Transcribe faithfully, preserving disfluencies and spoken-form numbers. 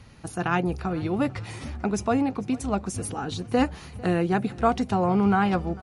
saradnje kao i uvek. A gospodine Kopicalo, ako se slažete, ja bih pročitala onu najavu